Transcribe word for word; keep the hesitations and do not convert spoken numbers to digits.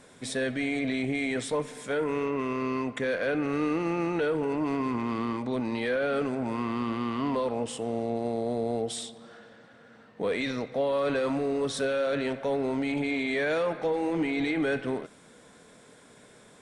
سبيله صفا كأنهم بنيان مرصوص وإذ قال موسى لقومه يا قوم لم تؤمنون